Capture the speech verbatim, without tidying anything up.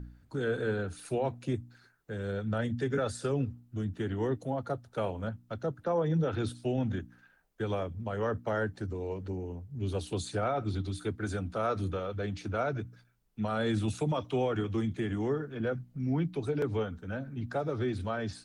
é, foque é, na integração do interior com a capital, né? A capital ainda responde pela maior parte do, do, dos associados e dos representados da, da entidade, mas o somatório do interior ele é muito relevante, né? E cada vez mais